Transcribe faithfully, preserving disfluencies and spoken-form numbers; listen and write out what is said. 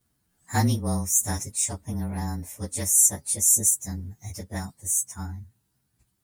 Honeywell started shopping around for just such a system at about this time.